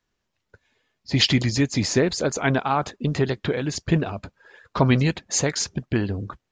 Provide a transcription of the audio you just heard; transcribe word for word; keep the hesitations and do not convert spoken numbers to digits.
Sie stilisiert sich selbst als eine Art intellektuelles Pin-up, kombiniert Sex mit Bildung.